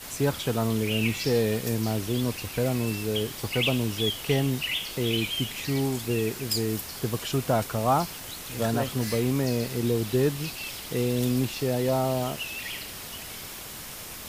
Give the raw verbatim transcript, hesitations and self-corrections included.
השיח שלנו למי שמאזין או צופה לנו, זה, צופה בנו, זה כן אה, תיגשו ו, ותבקשו את ההכרה, ואנחנו באים אה, לעודד אה, מי שהיה